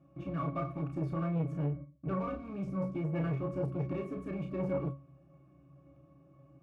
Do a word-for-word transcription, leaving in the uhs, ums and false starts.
či naopak v obci Solenice. Do volební místnosti zde našlo cestu čtyřicet celá čtyřicet osm